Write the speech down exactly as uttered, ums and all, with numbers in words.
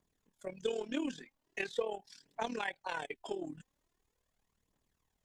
from doing music. And so I'm like, all right, cool.